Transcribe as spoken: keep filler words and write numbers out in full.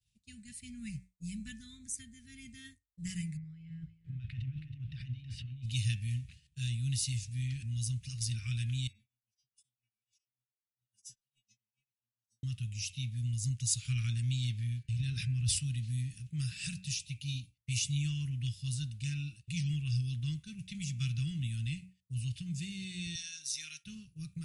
كيوقفين وي ين بردوام بسردفري ده درنج مايا كلمة المتحدين السوريين جهابين يونيسيف بي منظمة الأغذية العالمية ماتو جشتي بي منظمة الصحة العالمية بي الهلال الأحمر السوري بي ما حرتشتكي بيشنيار ودخوزت قال جيجون رهوال دانكر وتمشي بردوام يعني وزوتم في زيارته وقت